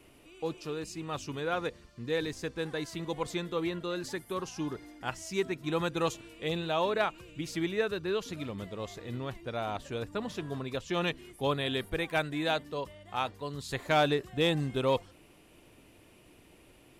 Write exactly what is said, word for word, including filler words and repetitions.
ocho décimas, humedad del setenta y cinco por ciento, viento del sector sur a siete kilómetros en la hora, visibilidad de doce kilómetros en nuestra ciudad. Estamos en comunicación con el precandidato a concejal dentro